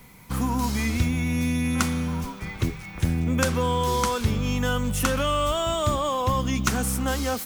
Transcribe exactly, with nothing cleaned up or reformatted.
خوبی به بالینم چراغی کس نیفت